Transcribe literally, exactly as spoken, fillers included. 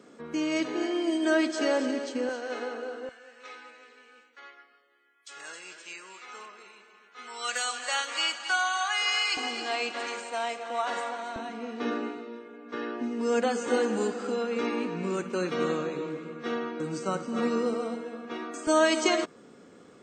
tít nơi chân trời. Trời chiều tôi mùa đông đang đi tới, ngày thì dài quá dài. Mưa đã rơi mù khơi, mưa tơi vơi, từng giọt mưa rơi trên